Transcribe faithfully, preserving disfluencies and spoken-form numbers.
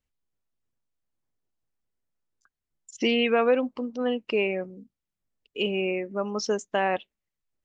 Sí, va a haber un punto en el que eh, vamos a estar